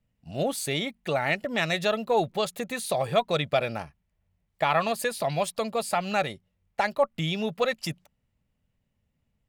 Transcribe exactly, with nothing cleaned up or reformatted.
ମୁଁ ସେଇ କ୍ଲାଏଣ୍ଟ ମ୍ୟାନେଜରଙ୍କ ଉପସ୍ଥିତି ସହ୍ୟ କରିପାରେନା, କାରଣ ସେ ସମସ୍ତଙ୍କ ସାମ୍ନାରେ ତାଙ୍କ ଟିମ୍ ଉପରେ ଚିৎ